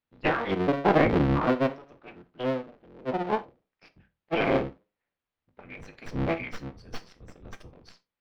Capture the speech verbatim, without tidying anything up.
Ya, y no para el mal de tocar el piano, pero parece que son buenísimos esos, los de las dos.